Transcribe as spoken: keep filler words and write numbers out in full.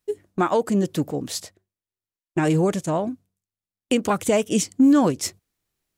maar ook in de toekomst. Nou, je hoort het al. In praktijk is nooit